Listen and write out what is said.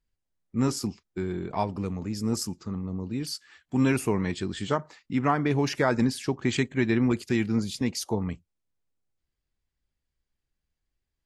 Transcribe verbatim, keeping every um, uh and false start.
nasıl e, algılamalıyız, nasıl tanımlamalıyız? Bunları sormaya çalışacağım. İbrahim Bey hoş geldiniz. Çok teşekkür ederim. Vakit ayırdığınız için eksik olmayın.